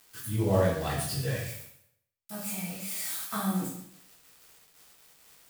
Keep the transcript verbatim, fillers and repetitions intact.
you are in life today? Okay. Um,